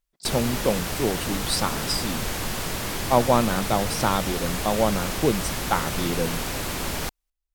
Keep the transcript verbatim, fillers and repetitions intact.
冲动做出傻事，包括拿刀杀别人，包括拿棍子打别人。